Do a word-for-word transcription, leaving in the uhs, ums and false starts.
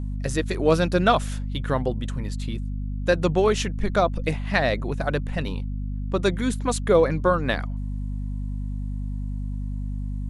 As if it wasn't enough, he grumbled between his teeth, that the boy should pick up a hag without a penny, but the goose must go and burn now.